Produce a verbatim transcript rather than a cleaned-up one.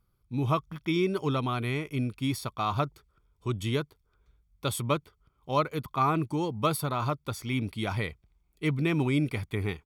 محققین علماء نے ان کی ثقاہت، حجیت، تثبت اور اتقان کو بصراحت تسلیم کیا ہے ابن معین کہتے ہیں.